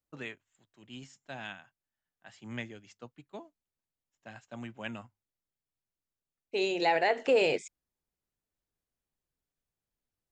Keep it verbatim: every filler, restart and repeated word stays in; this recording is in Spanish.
de futurista, así medio distópico, está, está muy bueno. Sí, la verdad que